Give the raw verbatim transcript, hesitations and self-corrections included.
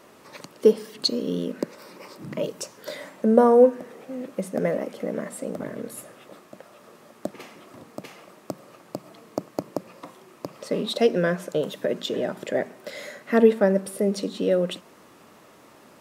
fifty-eight. The mole is the molecular mass in grams. So you just take the mass and you just put a G after it. How do we find the percentage yield?